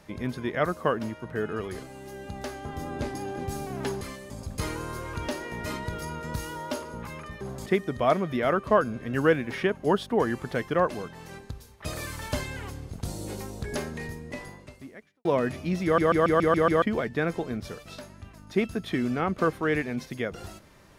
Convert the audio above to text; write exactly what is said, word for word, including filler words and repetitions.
into the outer carton you prepared earlier. Tape the bottom of the outer carton and you're ready to ship or store your protected artwork. The extra large Easy R two identical inserts. Tape the two non-perforated ends together.